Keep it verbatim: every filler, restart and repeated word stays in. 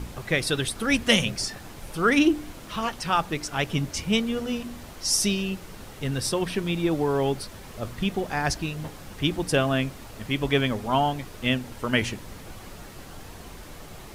Okay, so there's three things, three hot topics I continually see in the social media worlds of people asking, people telling, and people giving wrong information.